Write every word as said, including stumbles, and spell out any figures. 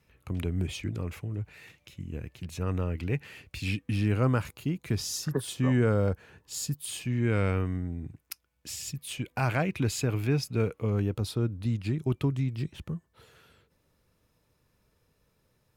comme de monsieur, dans le fond, là, qui, euh, qui le dit en anglais. Puis j'ai remarqué que si tu, euh, si tu, euh, si tu arrêtes le service de, euh, il appelle ça D J, auto-D J, je pense.